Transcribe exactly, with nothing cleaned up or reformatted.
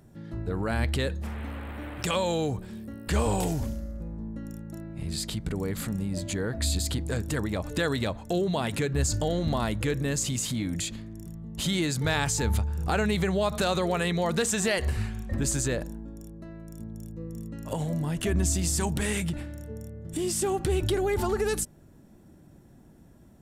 The racket. Go! Go! Hey, just keep it away from these jerks. Just keep- uh, there we go. There we go. Oh my goodness. Oh my goodness. He's huge. He is massive. I don't even want the other one anymore. This is it. This is it. Oh my goodness. He's so big. He's so big. Get away from- look at that.